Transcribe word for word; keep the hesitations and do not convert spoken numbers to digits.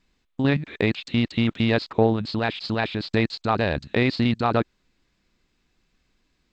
Link https colon slash slash estates dot ed ac dot